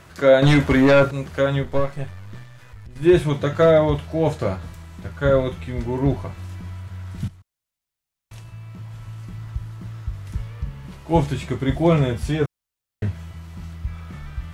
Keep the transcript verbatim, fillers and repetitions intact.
Тканью приятно, тканью пахнет. Здесь вот такая вот кофта. Такая вот кенгуруха. Кофточка прикольная, цвет